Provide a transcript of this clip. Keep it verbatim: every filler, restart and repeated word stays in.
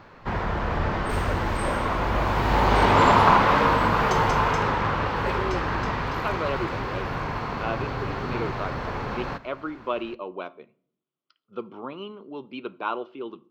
Talk about everybody, right? Uh, this is pretty tomato time. Make everybody a weapon. The brain will be the battlefield of